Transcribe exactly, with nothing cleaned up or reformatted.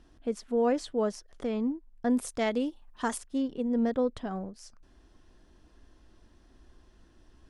His voice was thin, unsteady, husky in the middle tones.